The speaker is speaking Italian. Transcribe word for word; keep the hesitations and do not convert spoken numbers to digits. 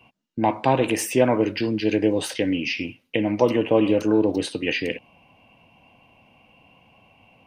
Ma pare che stiano per giungere dei vostri amici, e non voglio toglier loro questo piacere.